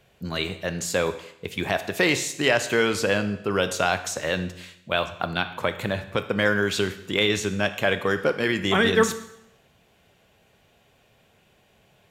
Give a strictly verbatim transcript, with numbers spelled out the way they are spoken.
And so if you have to face the Astros and the Red Sox and, well, I'm not quite going to put the Mariners or the A's in that category, but maybe the Indians. I mean,